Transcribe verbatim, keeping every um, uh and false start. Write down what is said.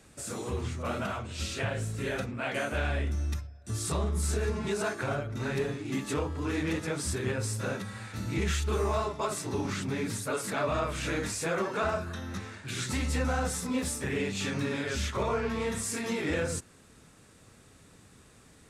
Служба нам счастье нагадай. Солнце незакатное и теплый ветер с веста, и штурвал послушный в стосковавшихся руках. Ждите нас, невстреченные школьницы, невесты.